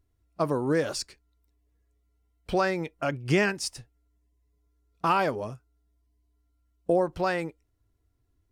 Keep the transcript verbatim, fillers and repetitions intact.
of a risk playing against Iowa or playing